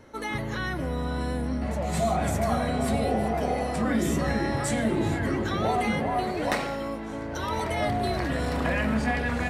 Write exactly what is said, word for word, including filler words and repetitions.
En we zijn er met